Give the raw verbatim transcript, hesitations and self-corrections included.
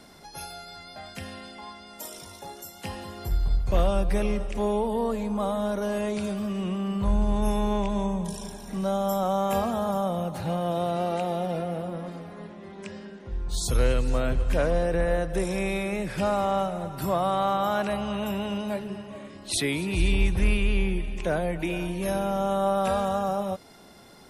പകൽ പോയി മറയുന്നു നാഥ, ശ്രമകരദേഹാധ്വാനങ്ങൾ ചെയ്തിട്ടടിയാ